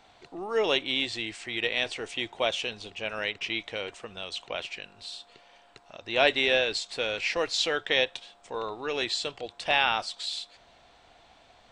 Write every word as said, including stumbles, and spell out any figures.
really easy for you to answer a few questions and generate G-code from those questions. Uh, the idea is to short circuit for really simple tasks